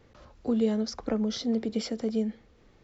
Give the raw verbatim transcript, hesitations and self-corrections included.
ульяновск промышленный пятьдесят один